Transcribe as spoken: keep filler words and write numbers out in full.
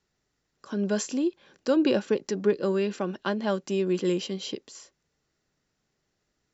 conversely don't be afraid to break away from unhealthy relationships